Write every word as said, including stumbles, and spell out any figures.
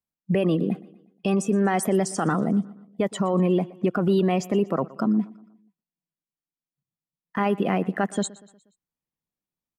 Benille, ensimmäiselle sanalleni, ja Joanille, joka viimeisteli porukkamme. Äiti, äiti, katsos.